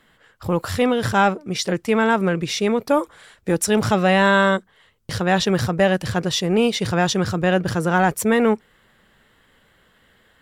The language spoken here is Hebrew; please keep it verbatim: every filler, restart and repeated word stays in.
אנחנו לוקחים מרחב, משתלטים עליו, מלבישים אותו, ויוצרים חוויה, חוויה שמחברת אחד לשני, שהיא חוויה שמחברת בחזרה לעצמנו.